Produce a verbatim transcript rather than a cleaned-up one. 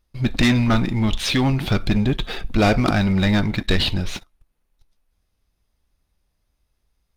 mit denen man Emotionen verbindet, bleiben einem länger im Gedächtnis.